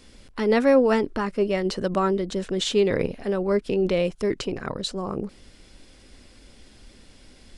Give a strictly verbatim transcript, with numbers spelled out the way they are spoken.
I never went back again to the bondage of machinery and a working day thirteen hours long.